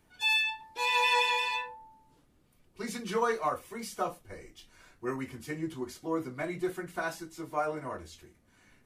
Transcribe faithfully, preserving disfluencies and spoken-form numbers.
Please enjoy our Free Stuff page, where we continue to explore the many different facets of violin artistry.